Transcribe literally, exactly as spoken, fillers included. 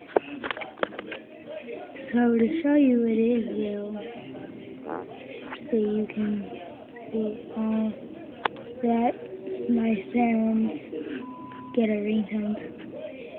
So to show you it is real, so you can see all that my sounds get a ringtone.